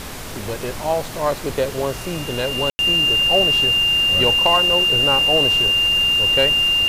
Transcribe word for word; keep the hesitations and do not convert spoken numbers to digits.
But it all starts with that one seed, and that one seed is ownership. Right. Your car note is not ownership, okay?